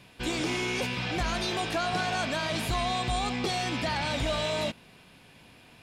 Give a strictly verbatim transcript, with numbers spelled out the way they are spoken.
何も変わらない